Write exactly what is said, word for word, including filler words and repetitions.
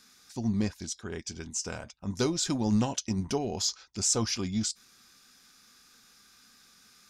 myth is created instead, and those who will not endorse the socially useful